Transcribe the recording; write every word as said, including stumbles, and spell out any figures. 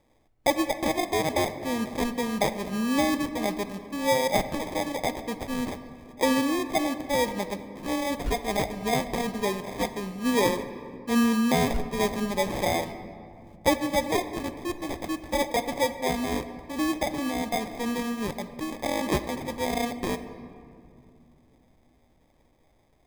Have you ever thought about doing something that was maybe going to disappear or push out your expertise, and you knew some encouragement to really stick with that one idea you had for years when you must listen to this said? If you would like to repeat this two-part episode for me, please let me know by sending me a D M on Instagram